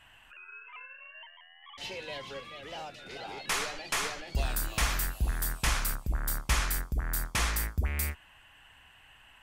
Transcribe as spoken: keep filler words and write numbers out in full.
Kill every blood clot. Hear me? Hear me? Bad man.